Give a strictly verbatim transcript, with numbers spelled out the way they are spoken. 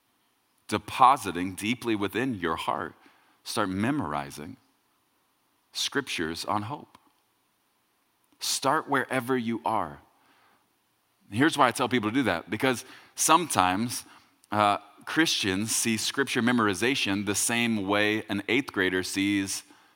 depositing deeply within your heart, start memorizing scriptures on hope. Start wherever you are. Here's why I tell people to do that, because sometimes uh, Christians see scripture memorization the same way an eighth grader sees